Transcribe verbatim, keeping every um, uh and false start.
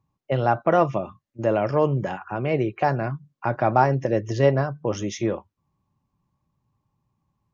En la prova de la ronda americana acabà en tretzena posició.